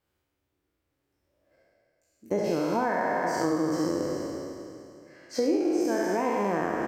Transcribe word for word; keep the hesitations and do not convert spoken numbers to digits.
that your heart is open to. So you can start right now